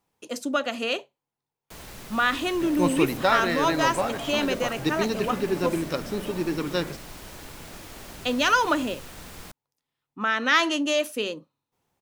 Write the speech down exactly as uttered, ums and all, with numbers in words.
e subaka he ma hendu ndu consolidare, rinnovare, dipende da tutte le disabilità, sono tutte le disabilità che e nyalawma he ma nange nge feñ